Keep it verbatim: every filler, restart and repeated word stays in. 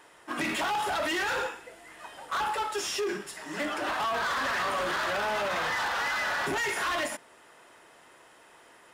Because of you, I've got to shoot. Little old girl. Please, I